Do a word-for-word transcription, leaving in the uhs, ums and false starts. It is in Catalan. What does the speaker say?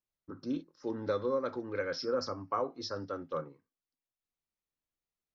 Fortí fundador de la Congregació de Sant Pau i Sant Antoni.